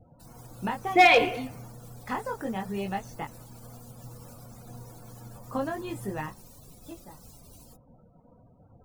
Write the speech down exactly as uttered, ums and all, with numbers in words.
また家族が増えました。このニュースは今朝